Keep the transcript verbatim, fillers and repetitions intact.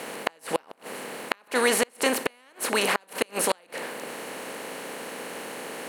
as well. After resistance bands, we have things like